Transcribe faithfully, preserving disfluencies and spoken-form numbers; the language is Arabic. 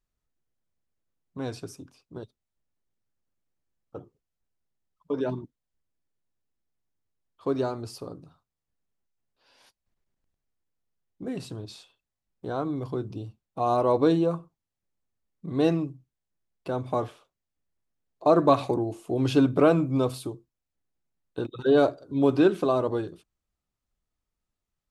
ماشي يا سيدي، ماشي. خد يا عم، خد يا عم السؤال ده. ماشي ماشي يا عم، خد دي. عربية من كام حرف؟ أربع حروف، ومش البراند نفسه، اللي هي موديل في العربية.